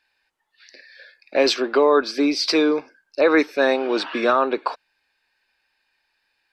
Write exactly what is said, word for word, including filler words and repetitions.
As regards these two, everything was beyond a question.